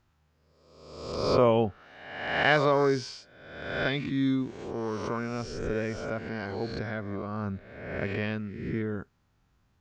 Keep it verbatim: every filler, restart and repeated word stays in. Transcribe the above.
So, as always, thank you for joining us today, Stephanie. I hope to have you on again here